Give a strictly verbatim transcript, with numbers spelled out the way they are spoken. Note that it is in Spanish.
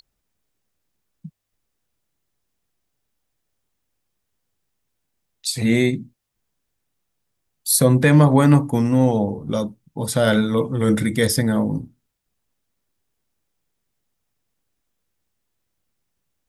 Sí, son temas buenos que uno, la- o sea, lo, lo enriquecen a uno.